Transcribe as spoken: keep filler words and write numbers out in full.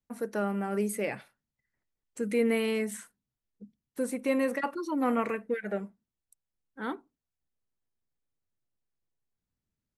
Fue toda una odisea. ¿Tú tienes, tú sí tienes gatos o no? No recuerdo. ¿Ah?